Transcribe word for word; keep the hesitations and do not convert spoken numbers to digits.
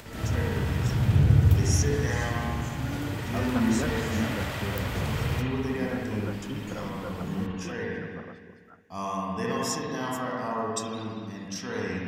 Um, they don't sit down for an hour or two and trade.